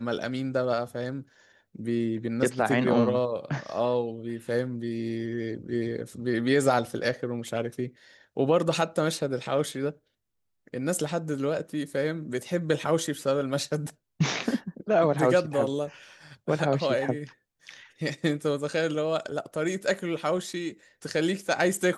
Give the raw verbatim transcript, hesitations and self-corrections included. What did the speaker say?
اما الامين ده بقى فاهم، بي... بي- الناس يطلع عين بتجري ام. وراه، اه وبيفهم بي... بي... بي... بيزعل في الاخر ومش عارف ايه. وبرضه حتى مشهد الحواوشي ده، الناس لحد دلوقتي فاهم بتحب الحواوشي بسبب المشهد ده. لا هو الحواوشي بجد يتحب، والله. هو هو الحواوشي يتحب. يعني يعني انت متخيل اللي هو لا طريقة اكل الحواوشي تخليك عايز تاكل